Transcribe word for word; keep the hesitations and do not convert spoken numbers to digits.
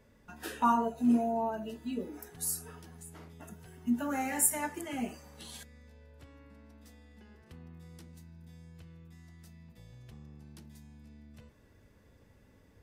palato mole e outros. Então essa é a apneia.